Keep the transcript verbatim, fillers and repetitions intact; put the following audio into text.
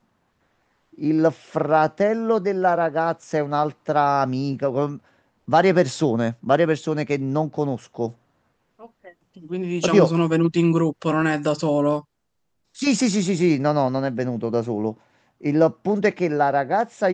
Il fratello della ragazza è un'altra amica, con- varie persone, varie persone che non conosco. Ok. Quindi diciamo Oddio, sono venuti in gruppo, non è da solo. sì, sì, sì, sì, sì, no, no, non è venuto da solo. Il punto è che la ragazza